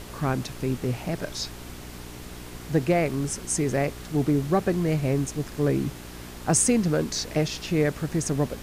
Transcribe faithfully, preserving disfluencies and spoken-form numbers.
crime to feed their habit. The gangs, says ACT, will be rubbing their hands with glee, a sentiment ASH Chair Professor Robert